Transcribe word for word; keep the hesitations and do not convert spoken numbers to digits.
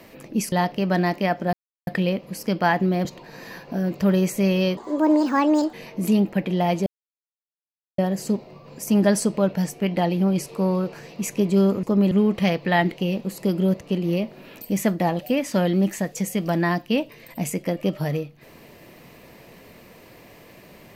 इस ला के बना के आप रख ले। उसके बाद में थोड़े से बोन मील, हॉर्न मील, zinc fertiliser, single super phosphate डाली हूँ। इसको इसके जो को मिल रूट है प्लांट के, उसके ग्रोथ के लिए ये सब डाल के सॉइल मिक्स अच्छे से बना के ऐसे करके भरे।